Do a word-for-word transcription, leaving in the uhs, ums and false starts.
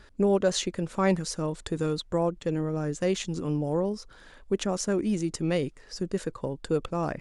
nor does she confine herself to those broad generalizations on morals which are so easy to make, so difficult to apply.